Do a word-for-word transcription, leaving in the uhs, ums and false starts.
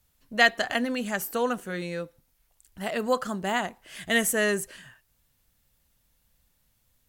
that the enemy has stolen from you, that it will come back. And it says,